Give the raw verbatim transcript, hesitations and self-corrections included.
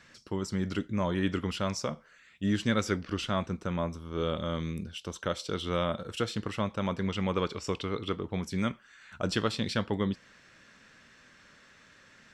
powiedzmy jej, dru- no, jej drugą szansę. I już nieraz jakby poruszałem ten temat w um, Sztoskaście, że wcześniej poruszałem temat, jak możemy oddawać osocze, żeby pomóc innym, a dzisiaj właśnie chciałem pogłębić